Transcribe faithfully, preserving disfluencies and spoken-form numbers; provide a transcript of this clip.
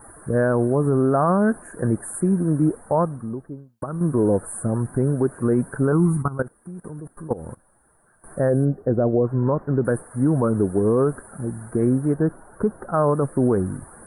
There was a large and exceedingly odd-looking bundle of something which lay close by my feet on the floor, and as I was not in the best humor in the world, I gave it a kick out of the way.